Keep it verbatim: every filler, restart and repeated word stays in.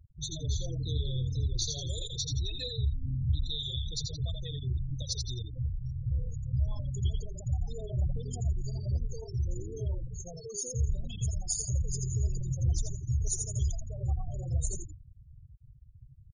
Es una versión que, que se lee, se entiende y que, que se comparte en muchas estudios. Tiene otra alternativa de la pena, porque en un momento incluido favorece una información, que se entiende la información, es una dinámica de la manera de hacer.